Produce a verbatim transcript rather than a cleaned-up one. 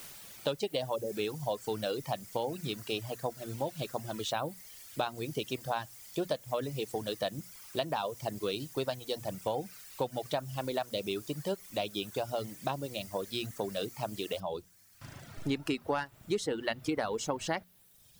Tổ chức Đại hội đại biểu Hội Phụ nữ thành phố nhiệm kỳ hai nghìn không trăm hai mươi mốt đến hai nghìn không trăm hai mươi sáu, bà Nguyễn Thị Kim Thoa, Chủ tịch Hội Liên hiệp Phụ nữ tỉnh, lãnh đạo Thành ủy, Ủy ban nhân dân thành phố cùng một trăm hai mươi lăm đại biểu chính thức đại diện cho hơn ba mươi nghìn hội viên phụ nữ tham dự đại hội. Nhiệm kỳ qua, dưới sự lãnh chỉ đạo sâu sát,